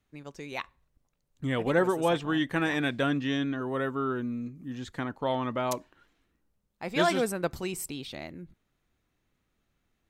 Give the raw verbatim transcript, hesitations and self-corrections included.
Evil two, yeah. Yeah, I whatever it was, it was where you're kind of in a dungeon or whatever, and you're just kind of crawling about. I feel this like is... it was in the police station.